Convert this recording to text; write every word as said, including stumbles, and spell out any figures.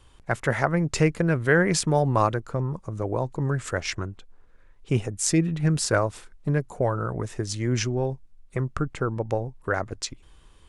After having taken a very small modicum of the welcome refreshment, he had seated himself in a corner with his usual imperturbable gravity.